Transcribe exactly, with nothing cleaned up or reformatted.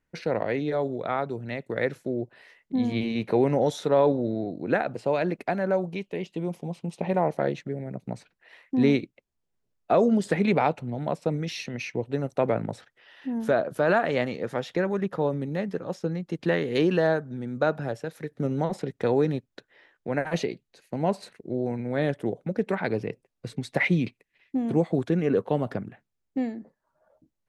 شرعية وقعدوا هناك وعرفوا مم. يكونوا أسرة و... لا بس هو قالك أنا لو جيت عشت بيهم في مصر مستحيل أعرف أعيش بيهم هنا في مصر. مم. ليه؟ أو مستحيل يبعتهم، هم أصلا مش مش واخدين الطابع المصري. ف... مم. فلا يعني فعشان كده بقول لك هو من نادر أصلا إن أنت تلاقي عيلة من بابها سافرت من مصر اتكونت ونشأت في مصر وهي تروح، ممكن تروح أجازات بس مستحيل مم. تروح وتنقل إقامة كاملة. مم.